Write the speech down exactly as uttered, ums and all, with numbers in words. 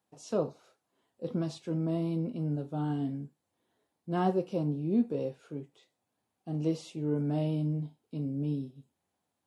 itself. It must remain in the vine. Neither can you bear fruit unless you remain in me.